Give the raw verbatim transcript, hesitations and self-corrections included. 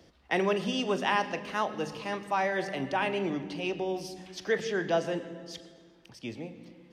And when he was at the countless campfires and dining room tables, Scripture doesn't, excuse me,